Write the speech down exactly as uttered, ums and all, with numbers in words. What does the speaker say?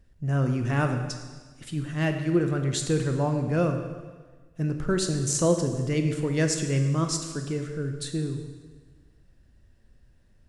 No, you haven't. If you had, you would have understood her long ago. And the person insulted the day before yesterday must forgive her too.